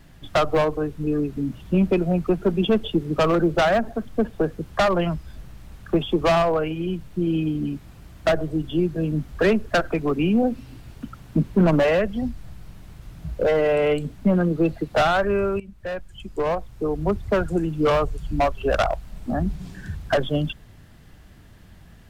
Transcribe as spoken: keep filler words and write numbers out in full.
estadual dois mil e vinte e cinco, ele vem com esse objetivo de valorizar essas pessoas, esses talentos. Festival aí que está dividido em três categorias: ensino médio, é, ensino universitário e intérprete gospel, músicas religiosas de modo geral, né? A gente